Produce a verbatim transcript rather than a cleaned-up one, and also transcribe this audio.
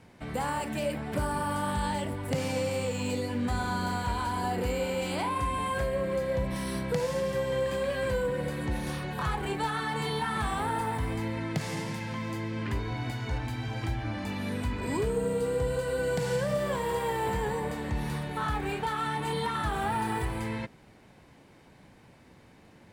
Da che parte il mare, uh, uh, arrivare là, uh, arrivare là.